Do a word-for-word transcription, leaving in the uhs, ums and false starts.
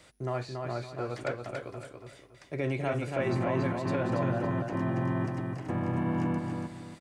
Nice, nice, nice still effect. effect. Got the, got the, Again, you can have you the phase music turned on there.